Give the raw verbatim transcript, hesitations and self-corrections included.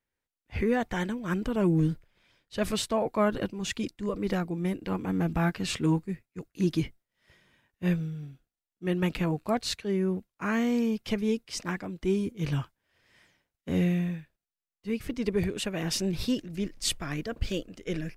høre, at der er nogle andre derude. Så jeg forstår godt, at måske dur mit argument om, at man bare kan slukke, jo ikke. Øhm, men man kan jo godt skrive, ej, kan vi ikke snakke om det, eller... Øh, det er ikke, fordi det behøver at være sådan helt vildt spejderpænt, eller